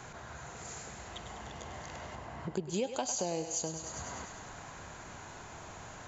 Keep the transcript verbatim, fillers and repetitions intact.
Где касается.